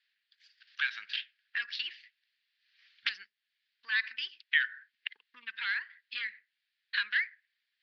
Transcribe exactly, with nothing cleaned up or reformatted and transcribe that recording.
Present. O'Keefe? Present. Blackaby? Here. Napara? Here. Humbert?